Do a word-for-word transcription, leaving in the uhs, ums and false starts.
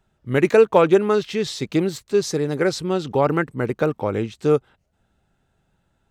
medical کالجَن منٛز چھِ سکمز تہٕ سرینگرَس منٛز گورنمنٹ میڈیکل کالج تہٕ